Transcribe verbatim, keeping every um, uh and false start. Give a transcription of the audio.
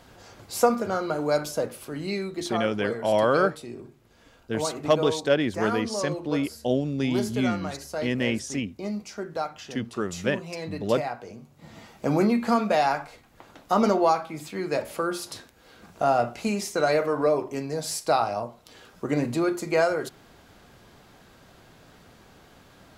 something on my website for you guitar so, you know, there players are, to go to. There's published studies where they simply only used N A C to prevent two-handed blood tapping. And when you come back, I'm going to walk you through that first uh, piece that I ever wrote in this style. We're going to do it together.